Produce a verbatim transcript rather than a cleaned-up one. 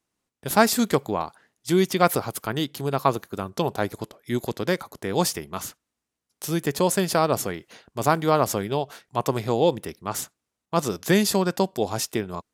で最終局はじゅういちがつはつかに木村一基九段との対局ということで確定をしています。続いて挑戦者争い、まあ、残留争いのまとめ表を見ていきます。まず全勝でトップを走っているのは